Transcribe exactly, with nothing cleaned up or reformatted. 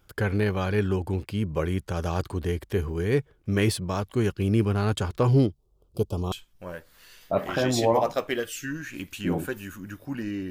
करने वाले लोगों की बड़ी तादाद को देखते हुए, मैं इस बात को यकीनी बनाना चाहता हूँ कि तमाम Ouais. Et Après, j'ai essayé de me moi, rattraper là-dessus, et puis en mm. fait, du, du coup, les,